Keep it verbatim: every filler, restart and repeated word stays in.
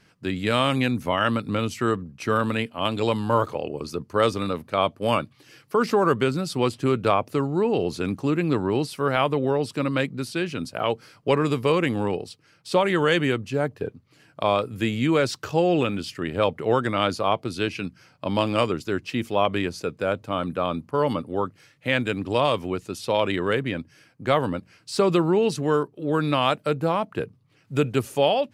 The young environment minister of Germany, Angela Merkel, was the president of COP one. First order of business was to adopt the rules, including the rules for how the world's going to make decisions. How, what are the voting rules? Saudi Arabia objected. Uh, the U S coal industry helped organize opposition, among others. Their chief lobbyist at that time, Don Perlman, worked hand in glove with the Saudi Arabian government. So the rules were, were not adopted. The default